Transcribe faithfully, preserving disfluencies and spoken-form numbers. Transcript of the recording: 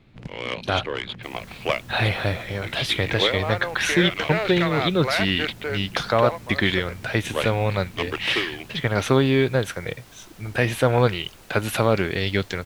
だはいはいはい、確かに確かに、なんか薬って本当にもう命に関わってくるような大切なものなんで、確かになんかそういう、なんですかね、大切なものに携わる営業っていうのは